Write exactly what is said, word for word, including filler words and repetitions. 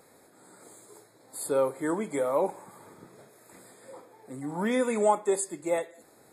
So here we go. And you really want this to get